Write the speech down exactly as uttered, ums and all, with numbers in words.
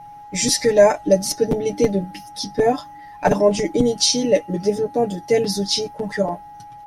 Jusque-là, la disponibilité de BitKeeper avait rendu inutile le développement de tels outils concurrents.